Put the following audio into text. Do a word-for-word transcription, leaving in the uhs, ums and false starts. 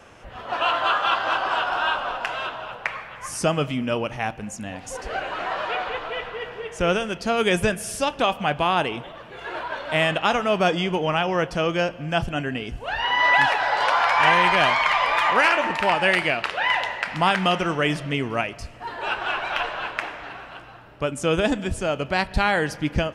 Some of you know what happens next. So then the toga is then sucked off my body. And I don't know about you, but when I wear a toga, nothing underneath. There you go. A round of applause. There you go. My mother raised me right. But so then this, uh, the back tires become